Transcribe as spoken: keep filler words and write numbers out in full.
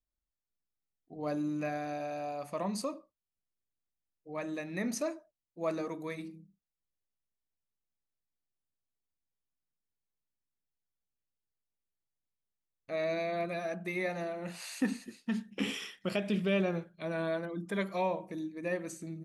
ولا فرنسا ولا النمسا ولا أوروجواي؟ آه، انا قد ايه انا ما خدتش بالي، انا انا انا قلت لك اه في البدايه بس.